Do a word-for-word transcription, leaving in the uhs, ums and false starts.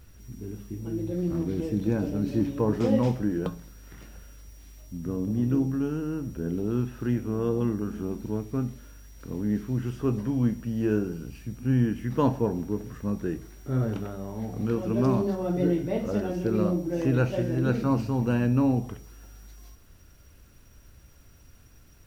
C'est bien, ça ne siffle pas jaune non plus. Hein. Domino bleu, belle frivole, je crois que... Oui, il faut que je sois debout et puis euh, je suis plus, je suis pas en forme quoi, pour chanter. Ah ouais, bah non. Mais autrement, c'est la, c'est la, la chanson d'un oncle.